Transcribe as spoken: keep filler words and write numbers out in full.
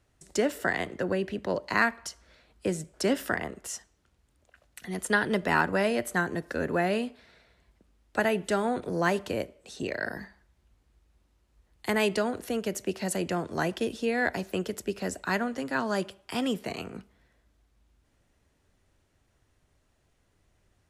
different. The way people act is different. And it's not in a bad way. It's not in a good way. But I don't like it here. And I don't think it's because I don't like it here. I think it's because I don't think I'll like anything.